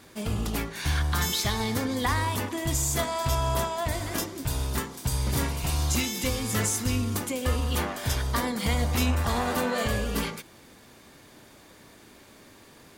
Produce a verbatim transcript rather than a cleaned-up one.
I'm shining like the sun. Today's a sweet day. I'm happy all the way.